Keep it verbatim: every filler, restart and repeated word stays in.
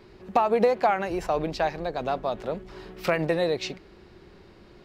അപ്പോൾ അവിടേക്കാണ് ഈ സൗബിൻ ഷാഹിറിൻ്റെ കഥാപാത്രം ഫ്രണ്ടിനെ രക്ഷി